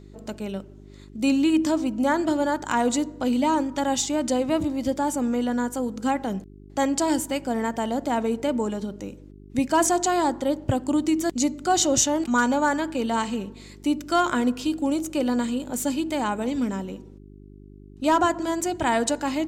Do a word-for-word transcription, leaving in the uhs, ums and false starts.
व्यक्त केलं. दिल्ली इथं विज्ञान भवनात आयोजित पहिल्या आंतरराष्ट्रीय जैवविविधता संमेलनाचं उद्घाटन त्यांच्या हस्ते करण्यात आलं. त्यावेळी ते बोलत होते. विकासाच्या यात्रेत प्रकृतीचं जितकं शोषण मानवानं केलं आहे तितकं आणखी कुणीच केलं नाही असंही ते यावेळी म्हणाले. या बातम्यांचे प्रायोजक आहेत